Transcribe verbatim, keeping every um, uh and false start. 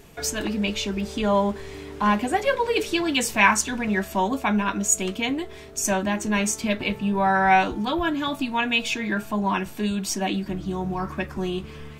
so that we can make sure we heal. Because uh, I do believe healing is faster when you're full, if I'm not mistaken. So that's a nice tip. If you are uh, low on health, you want to make sure you're full on food so that you can heal more quickly.